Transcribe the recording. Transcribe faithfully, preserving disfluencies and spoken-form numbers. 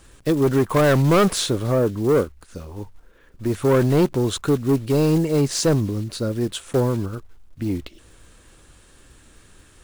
It would require months of hard work, though, before Naples could regain a semblance of its former beauty.